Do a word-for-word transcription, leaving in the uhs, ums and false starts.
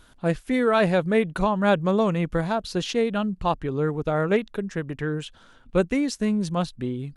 I fear I have made Comrade Maloney perhaps a shade unpopular with our late contributors, but these things must be.